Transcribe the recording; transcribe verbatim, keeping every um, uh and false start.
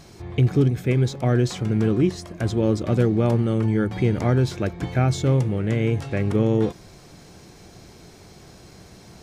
including famous artists from the Middle East, as well as other well-known European artists like Picasso, Monet, Van Gogh,